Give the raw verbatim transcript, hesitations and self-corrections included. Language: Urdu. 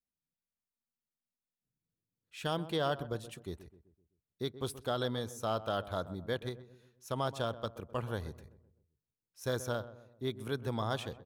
شام کے آٹھ بج چکے تھے۔ ایک پستکالیہ میں سات آٹھ آدمی بیٹھے سماچار پتر پڑھ رہے تھے۔ سہسا ایک وردھ مہاشے